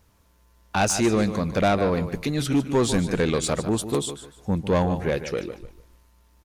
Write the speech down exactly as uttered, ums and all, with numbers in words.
Ha sido encontrado en pequeños grupos entre los arbustos junto a un riachuelo.